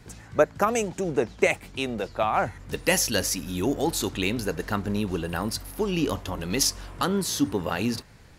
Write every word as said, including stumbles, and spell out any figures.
But coming to the tech in the car, the Tesla C E O also claims that the company will announce fully autonomous, unsupervised